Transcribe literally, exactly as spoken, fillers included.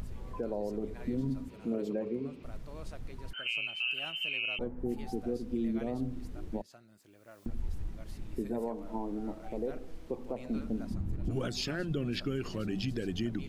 que la evolución no es ley. Para todas aquellas personas que han celebrado fiestas ilegales y están pensando en celebrar una fiesta ilegal sin licencia para realizar, imponiendo las sanciones. او از چند دانشگاه خارجی درجه دکترا